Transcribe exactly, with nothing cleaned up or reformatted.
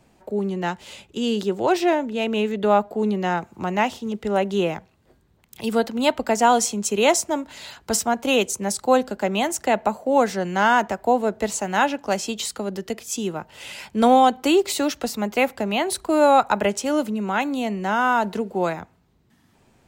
Акунина, и его же, я имею в виду Акунина, монахиня Пелагея. И вот мне показалось интересным посмотреть, насколько Каменская похожа на такого персонажа классического детектива. Но ты, Ксюш, посмотрев Каменскую, обратила внимание на другое.